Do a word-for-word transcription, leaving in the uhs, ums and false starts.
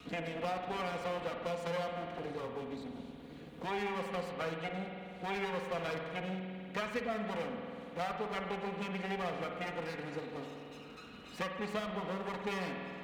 रात को ऐसा हो जाता है सर आप खड़े जाओ कोई किसी को, कोई व्यवस्था सफाई की नहीं, कोई व्यवस्था लाइट की नहीं, कैसे काम करें? रात को घंटे तो इतनी बिजली भाग जाती है, रेट में चलता। सेक्रेटरी साहब को फोन करते हैं